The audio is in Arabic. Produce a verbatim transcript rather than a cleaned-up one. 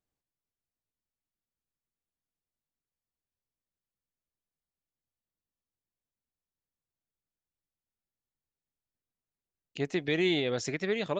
كيتي بيري، بس كيتي بيري خلاص